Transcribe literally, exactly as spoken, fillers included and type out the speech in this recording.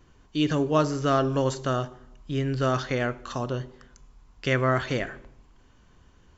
It was the lost in the hair called Geva hair.